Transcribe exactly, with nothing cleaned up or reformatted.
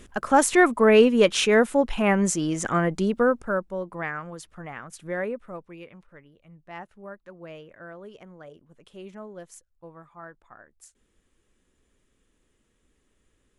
A cluster of grave yet cheerful pansies on a deeper purple ground was pronounced very appropriate and pretty, and Beth worked away early and late with occasional lifts over hard parts.